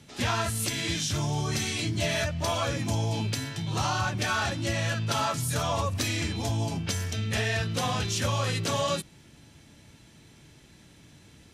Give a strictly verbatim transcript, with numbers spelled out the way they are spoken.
Я сижу и не пойму, пламя нет, а все в дыму. Это чё это?